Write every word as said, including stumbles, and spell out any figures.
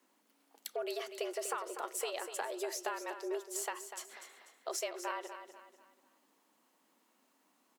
Och det är jätteintressant att se att så här, just det här med att mitt sätt att se på världen